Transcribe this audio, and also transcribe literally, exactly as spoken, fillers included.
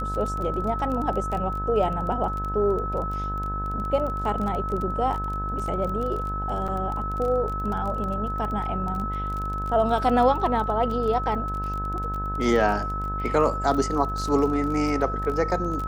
khusus, jadinya kan menghabiskan waktu ya, nambah waktu tuh. Mungkin karena itu juga bisa jadi uh, aku mau ini nih karena emang kalau nggak karena uang karena apa lagi ya kan. Iya, jadi kalau habisin waktu sebelum ini dapat kerja kan